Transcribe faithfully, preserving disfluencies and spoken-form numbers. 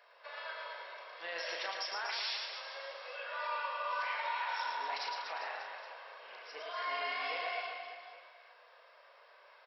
There's the jump smash. Very athletic player. Is it clear?